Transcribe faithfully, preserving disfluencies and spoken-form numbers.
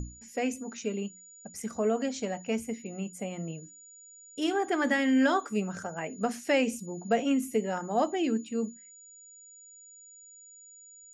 פייסבוק שלי, הפסיכולוגיה של הכסף עם ניצה יניב. אם אתם עדיין לא עוקבים אחריי, בפייסבוק, באינסטגרם או ביוטיוב,